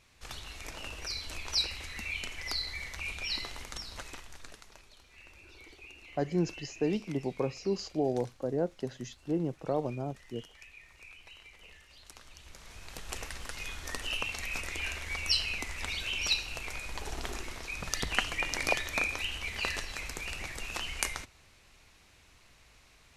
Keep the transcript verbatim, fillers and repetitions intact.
Один из представителей попросил слова в порядке осуществления права на ответ.